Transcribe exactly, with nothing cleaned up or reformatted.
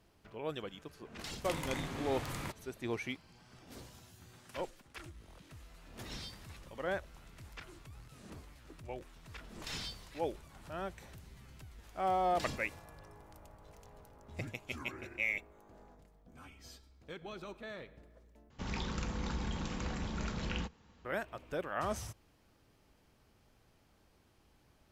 To ale nevadí, to co stavíme rýchlo z cesty hoši. Hop. Dobre. Wow. Wow, tak. A mŕtvej. Nice. It was okay. Dobre, a teraz